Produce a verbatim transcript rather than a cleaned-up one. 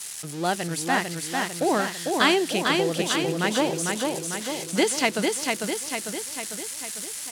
of love and respect, and respect. Or, or I am capable I am of achieving my goals, my goals, my goals. This type of this type of this type of this type of this type of this type of